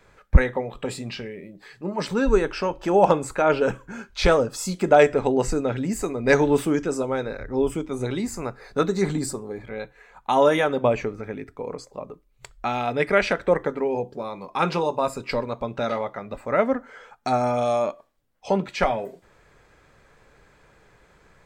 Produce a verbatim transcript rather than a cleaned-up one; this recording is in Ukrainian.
при якому хтось інший... Ну, можливо, якщо Кіоган скаже, челе, всі кидайте голоси на Глісона, не голосуйте за мене, голосуйте за Глісона, ну тоді Глісон виграє. Але я не бачу взагалі такого розкладу. А, найкраща акторка другого плану. Анджела Басет, Чорна Пантера, Ваканда Форевер. А, Хонг Чау.